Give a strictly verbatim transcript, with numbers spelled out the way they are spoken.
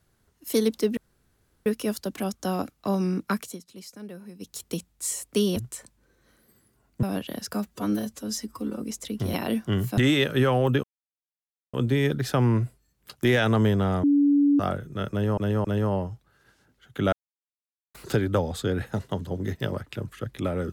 Filip, du brukar ju ofta prata om aktivt lyssnande och hur viktigt det är för skapandet och psykologisk trygghet är. Mm. För... Det är ja, och det, och det är liksom det är en av mina där, när, när jag när jag när jag försöker lära ut idag, så är det en av de grejer jag verkligen försöker lära ut.